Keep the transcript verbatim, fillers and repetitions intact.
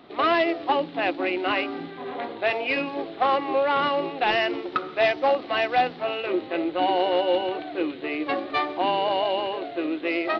my pulse every night. Then you come round and there goes my resolutions. Oh, Susie, oh, Susie.